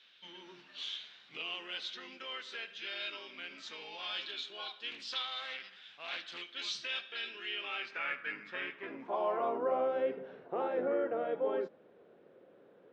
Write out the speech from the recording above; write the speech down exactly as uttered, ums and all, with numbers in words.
The restroom door said gentlemen, so I just walked inside. I took a step and realized I'd been taken for a ride. I heard a voice.